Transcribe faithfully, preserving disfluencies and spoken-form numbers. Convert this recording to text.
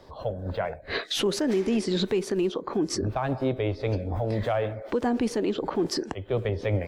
控制。屬聖靈的意思就是被聖靈所控制。唔單止被聖靈控制，不單被聖靈所控制，亦都被聖靈